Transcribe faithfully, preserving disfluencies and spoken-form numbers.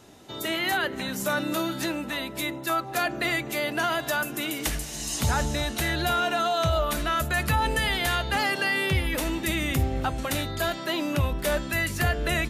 ते अज सानू जिंदगी चो कट के ना जांदी छड्ड दिलारो ना बेगाने आदे लई हुंदी अपनी तां तैनू कदे छड्ड